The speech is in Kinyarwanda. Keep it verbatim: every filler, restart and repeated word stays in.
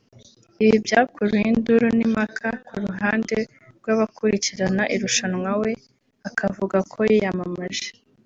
Ibi byakuruye induru n'impaka ku ruhande rw'abakurikirana irushanwa we akavuga ko yiyamamaje